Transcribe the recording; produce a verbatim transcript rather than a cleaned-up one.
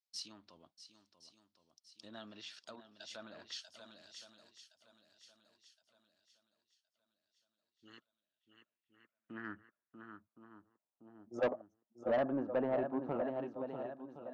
سيون طبعا سيون طبعا سيون طبعا لان انا ماليش في قوي افلام الاكشن افلام الاكشن افلام الاكشن افلام الاكشن افلام الاكشن بالظبط. بالظبط. بالنسبه لي هاري بوتر هاري بوتر